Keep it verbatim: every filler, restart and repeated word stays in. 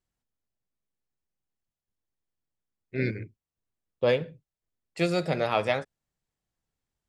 嗯，对，就是可能好像。